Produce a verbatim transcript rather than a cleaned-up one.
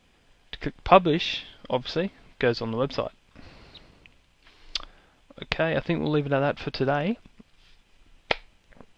To click publish, obviously, goes on the website. Okay, I think we'll leave it at that for today.